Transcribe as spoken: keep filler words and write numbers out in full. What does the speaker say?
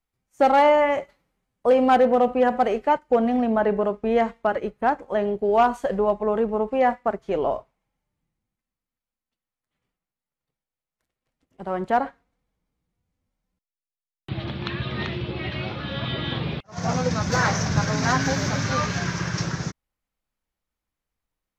Serai lima ribu rupiah per ikat, kuning lima ribu rupiah per ikat, lengkuas dua puluh ribu rupiah per kilo. Ada wawancara? lima belas,